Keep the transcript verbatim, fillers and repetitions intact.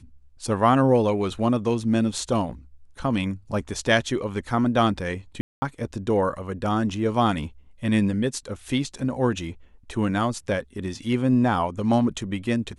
Savonarola was one of those men of stone, coming, like the statue of the Commandante, to knock at the door of a Don Giovanni, and in the midst of feast and orgy, to announce that it is even now the moment to begin to